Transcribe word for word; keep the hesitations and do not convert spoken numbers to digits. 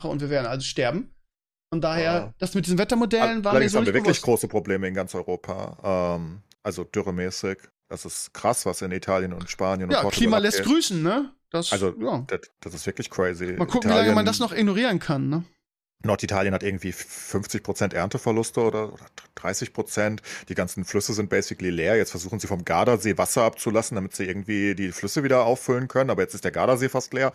und wir werden also sterben. Von daher, ja. das mit diesen Wettermodellen war mir so nicht haben wir wirklich bewusst. große Probleme in ganz Europa. Ähm, also dürremäßig. Das ist krass, was in Italien und Spanien und ja, Portugal Klima lässt abgeht. grüßen, ne? Das, also, ja. das, das ist wirklich crazy. Mal gucken, Italien, wie lange man das noch ignorieren kann, ne? Norditalien hat irgendwie fünfzig Prozent Ernteverluste oder, oder dreißig Prozent. Die ganzen Flüsse sind basically leer. Jetzt versuchen sie vom Gardasee Wasser abzulassen, damit sie irgendwie die Flüsse wieder auffüllen können. Aber jetzt ist der Gardasee fast leer.